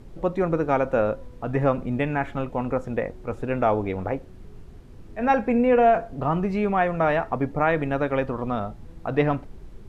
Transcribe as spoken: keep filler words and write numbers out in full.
മുപ്പത്തിയൊൻപത് കാലത്ത് അദ്ദേഹം ഇന്ത്യൻ നാഷണൽ കോൺഗ്രസിൻ്റെ പ്രസിഡന്റ് ആവുകയുണ്ടായി. എന്നാൽ പിന്നീട് ഗാന്ധിജിയുമായുണ്ടായ അഭിപ്രായ ഭിന്നതകളെ തുടർന്ന് അദ്ദേഹം